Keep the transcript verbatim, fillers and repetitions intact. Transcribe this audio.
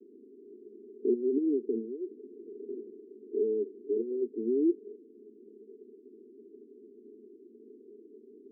Управление канал. Right,